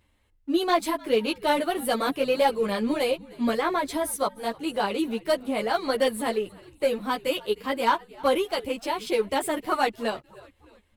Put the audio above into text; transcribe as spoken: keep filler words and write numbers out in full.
मी माझ्या क्रेडिट कार्डवर जमा केलेल्या गुणांमुळे मला माझ्या स्वप्नातली गाडी विकत घ्यायला मदत झाली, तेव्हा ते एखाद्या परीकथेच्या शेवटासारखं वाटलं.